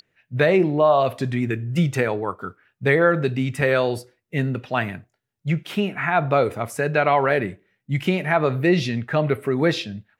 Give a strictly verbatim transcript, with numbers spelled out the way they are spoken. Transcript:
They love to be the detail worker. They're the details in the plan. You can't have both. I've said that already. You can't have a vision come to fruition